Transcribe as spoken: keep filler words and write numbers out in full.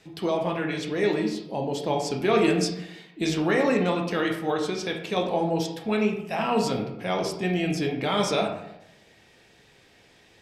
twelve hundred Israelis, almost all civilians. Israeli military forces have killed almost twenty thousand Palestinians in Gaza.